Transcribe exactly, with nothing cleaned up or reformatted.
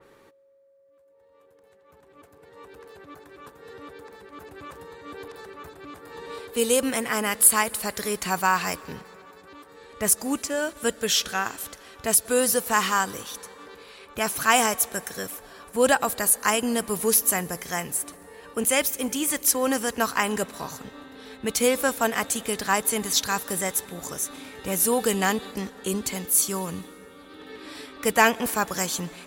Wir leben in einer Zeit verdrehter Wahrheiten. Das Gute wird bestraft, das Böse verherrlicht. Der Freiheitsbegriff wurde auf das eigene Bewusstsein begrenzt. Und selbst in diese Zone wird noch eingebrochen, mithilfe von Artikel dreizehn des Strafgesetzbuches, der sogenannten Intention. Gedankenverbrechen,